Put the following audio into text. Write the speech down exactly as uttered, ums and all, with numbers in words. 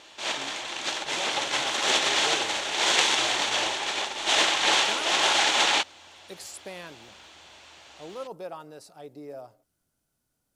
Expand a little bit on this idea